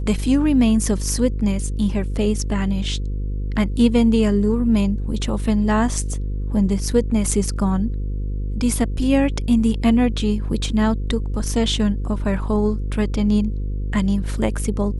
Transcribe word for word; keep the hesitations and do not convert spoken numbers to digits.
The few remains of sweetness in her face vanished, and even the allurement which often lasts when the sweetness is gone, disappeared in the energy which now took possession of her whole threatening and inflexible